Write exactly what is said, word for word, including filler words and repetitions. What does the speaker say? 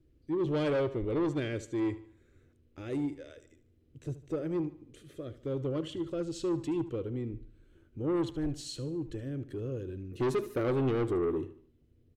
He was wide open, but it was nasty. I, I, the, the, I mean, fuck, the, the wide receiver class is so deep, but, I mean, Moore has been so damn good. And he has a thousand yards already.